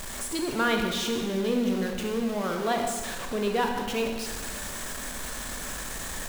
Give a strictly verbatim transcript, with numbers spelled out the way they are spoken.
Didn't mind his shooting an Injun or two, more or less, when he got the chance.